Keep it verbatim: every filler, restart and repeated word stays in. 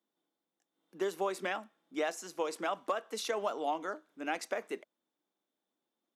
there's voicemail. Yes, there's voicemail, but the show went longer than I expected.